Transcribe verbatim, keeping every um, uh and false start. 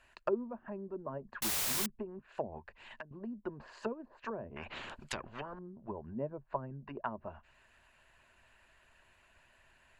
overhang the night with drooping fog, and lead them so astray that one will never find the other.